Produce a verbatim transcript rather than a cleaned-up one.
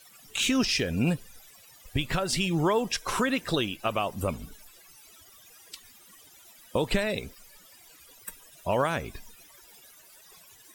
because he wrote critically about them. Okay. All right.